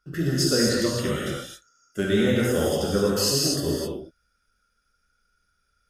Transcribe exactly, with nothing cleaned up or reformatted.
Opinion states document. The Neanderthals developed simple tool